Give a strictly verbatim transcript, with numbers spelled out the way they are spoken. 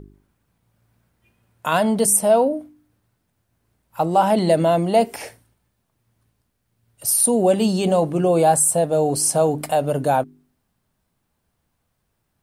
አንድ ሰው አላህን ለማምለክ እሱ ወልይ ነው ብሎ ያሰበው ሰው ቀብር ጋር